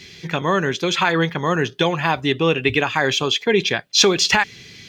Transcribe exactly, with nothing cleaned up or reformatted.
income earners, those higher income earners don't have the ability to get a higher Social Security check. So it's tax